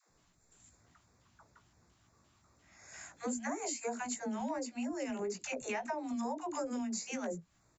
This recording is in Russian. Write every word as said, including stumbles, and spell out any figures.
Ну знаешь, я хочу новые милые ручки, я там многому научилась.